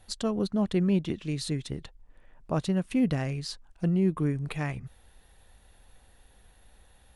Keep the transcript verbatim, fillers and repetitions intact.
master was not immediately suited, but in a few days a new groom came.